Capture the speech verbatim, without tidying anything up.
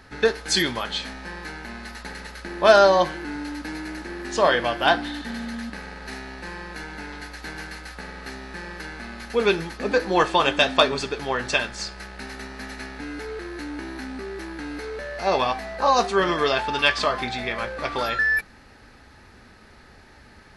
Bit too much. Well, sorry about that. Would have been a bit more fun if that fight was a bit more intense. Oh well, I'll have to remember that for the next R P G game I, I play.